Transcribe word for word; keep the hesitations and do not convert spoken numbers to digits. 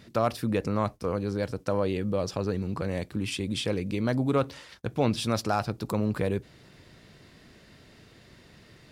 tart, független attól, hogy azért a tavalyi évben az hazai munkanélküliség is eléggé megugrott, de pontosan azt láthattuk a munkaerő